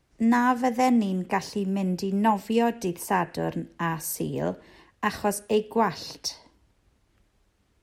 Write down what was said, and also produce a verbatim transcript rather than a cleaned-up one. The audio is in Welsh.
Na fydden ni'n gallu mynd i nofio dydd Sadwrn a Sul achos ei gwallt.